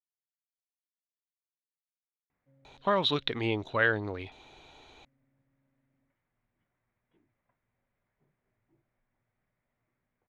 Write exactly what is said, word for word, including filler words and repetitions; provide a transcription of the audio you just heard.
Quarles looked at me inquiringly.